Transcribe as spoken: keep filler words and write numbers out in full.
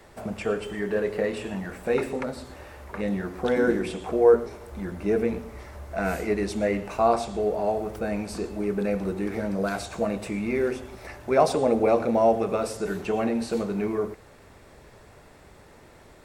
Church, for your dedication and your faithfulness in your prayer, your support, your giving. Uh, it has made possible all the things that we have been able to do here in the last twenty-two years. We also want to welcome all of us that are joining, some of the newer